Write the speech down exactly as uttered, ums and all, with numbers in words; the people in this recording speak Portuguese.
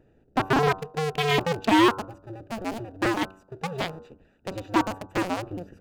A gente tá passando por